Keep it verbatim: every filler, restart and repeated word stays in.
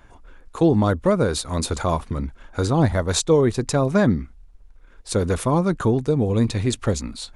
"Call my brothers," answered Halfman, "as I have a story to tell them." So the father called them all into his presence.